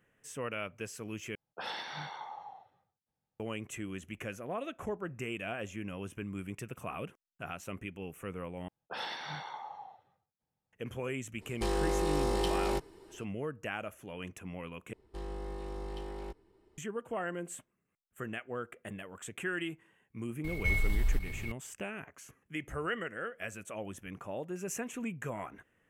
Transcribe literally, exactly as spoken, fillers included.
sort of the solution going to is because a lot of the corporate data, as you know, has been moving to the cloud. Uh, some people further along. Employees became increasingly mobile, so more data flowing to more locations. Your requirements for network and network security, moving away from your traditional stacks. The perimeter, as it's always been called, is essentially gone.